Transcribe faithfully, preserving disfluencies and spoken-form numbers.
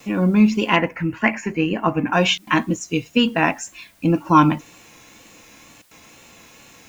It removes the added complexity of an ocean atmosphere feedbacks in the climate.